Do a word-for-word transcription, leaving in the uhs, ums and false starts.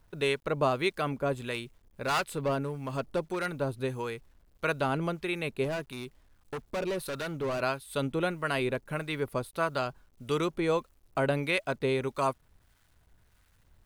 ਦੇ ਪ੍ਰਭਾਵੀ ਕੰਮਕਾਜ ਲਈ ਰਾਜ ਸਭਾ ਨੂੰ ਮਹੱਤਵਪੂਰਨ ਦੱਸਦੇ ਹੋਏ, ਪ੍ਰਧਾਨ ਮੰਤਰੀ ਨੇ ਕਿਹਾ ਕਿ ਉੱਪਰਲੇ ਸਦਨ ਦੁਆਰਾ ਸੰਤੁਲਨ ਬਣਾਈ ਰੱਖਣ ਦੀ ਵਿਵਸਥਾ ਦਾ ਦੁਰਉਪਯੋਗ ਅੜੰਗੇ ਅਤੇ ਰੁਕਾਵਟਾਂ